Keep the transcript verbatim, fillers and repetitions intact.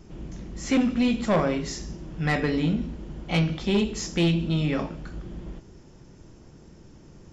Simply Toys, Maybelline, and Kate Spade New York.